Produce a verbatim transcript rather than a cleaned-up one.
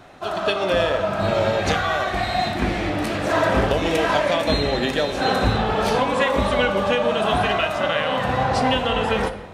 그렇기 때문에 어, 제가 너무 감사하다고 얘기하고 싶어요. 평생 우승을 못 해보는 선수들이 많잖아요. 십 년 넘은 선수.